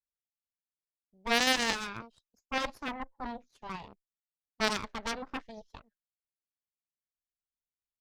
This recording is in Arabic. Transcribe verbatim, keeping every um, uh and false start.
ده ستايل شعره كويس شوية، ف- فدمه خفيف يعني.